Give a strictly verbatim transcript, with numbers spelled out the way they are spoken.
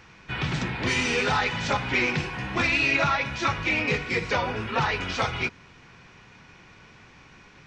We like trucking, we like trucking, if you don't like trucking.